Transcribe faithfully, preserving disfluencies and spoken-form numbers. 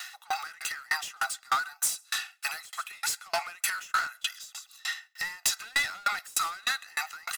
Typical Medicare insurance guidance and expertise called Medicare Strategies. And today I'm excited and thankful